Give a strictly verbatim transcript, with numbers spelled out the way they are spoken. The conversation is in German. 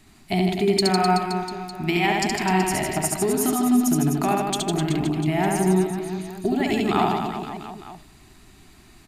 entweder vertikal zu etwas Größerem, zu einem Gott oder dem Universum, oder eben auch